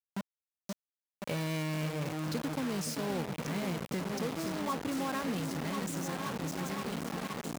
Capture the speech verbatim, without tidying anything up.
É, tudo começou, né, teve todo um aprimoramento, né, nessas etapas, mas